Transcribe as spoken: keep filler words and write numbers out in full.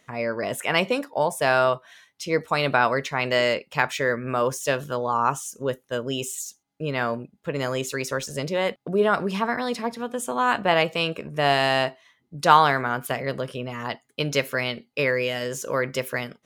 higher risk. And I think also to your point about we're trying to capture most of the loss with the least, you know, putting the least resources into it. We don't, we haven't really talked about this a lot, but I think the dollar amounts that you're looking at in different areas or different